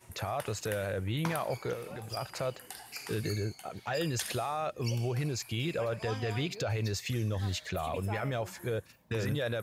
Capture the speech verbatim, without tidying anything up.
Tat, was der Herr Wihinger auch ge gebracht hat. Äh, allen ist klar, wohin es geht, aber der, der Weg dahin ist vielen noch nicht klar. Und wir haben ja auch, äh, wir sind ja in der